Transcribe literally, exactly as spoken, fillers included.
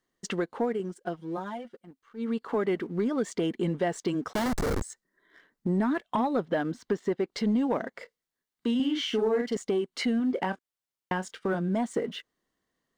recordings of live and pre-recorded real estate investing classes, not all of them specific to Newark. Be sure to stay tuned after for a message